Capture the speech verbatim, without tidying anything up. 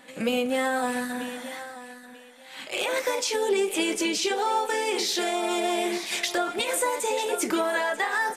меня. Я хочу лететь еще выше, чтоб не задеть города